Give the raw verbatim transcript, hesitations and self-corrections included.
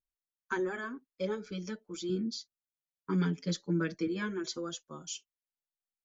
Alhora eren fills de cosins amb el que es convertiria en el seu espòs.